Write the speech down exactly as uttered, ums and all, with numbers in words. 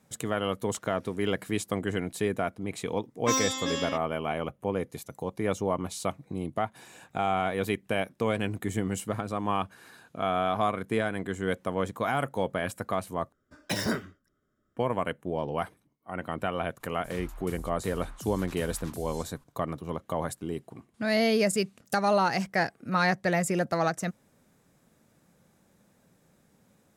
Myöskin välillä tuskautui. Ville Kvist on kysynyt siitä, että miksi oikeistoliberaaleilla ei ole poliittista kotia Suomessa. Niinpä. Ää, ja sitten toinen kysymys, vähän samaa. Ää, Harri Tiainen kysyy, että voisiko R K P:stä kasvaa porvaripuolue. Ainakaan tällä hetkellä ei kuitenkaan siellä suomenkielisten puolella se kannatus ole kauheasti liikkunut. No ei, ja sitten tavallaan ehkä mä ajattelen sillä tavalla, että sen